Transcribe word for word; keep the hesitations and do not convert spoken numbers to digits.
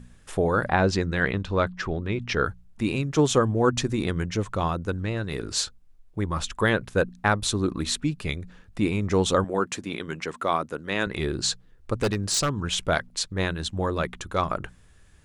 For, as in their intellectual nature, the angels are more to the image of God than man is, we must grant that, absolutely speaking, the angels are more to the image of God than man is, but that in some respects man is more like to God.